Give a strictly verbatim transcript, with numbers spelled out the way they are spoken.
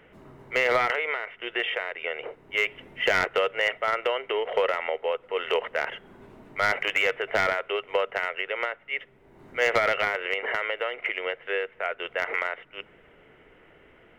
محورهای مسدود شهریانی: یک، شهداد نهبندان. دو، خرم‌آباد پل دختر. محدودیت تردد با تغییر مسیر: محور قزوین همدان کیلومتر صد و ده مسدود